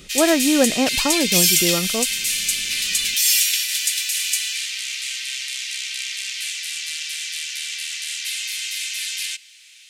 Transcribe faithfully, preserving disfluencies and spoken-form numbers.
What are you and Aunt Polly going to do, Uncle?